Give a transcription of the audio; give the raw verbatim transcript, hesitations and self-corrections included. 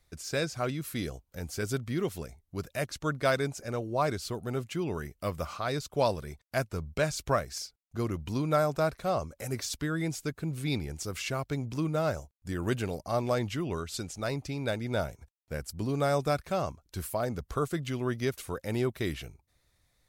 It says how you feel and says it beautifully, with expert guidance and a wide assortment of jewelry of the highest quality at the best price. Go to Blue Nile dot com and experience the convenience of shopping Blue Nile, the original online jeweler since nineteen ninety-nine. That's Blue Nile dot com to find the perfect jewelry gift for any occasion.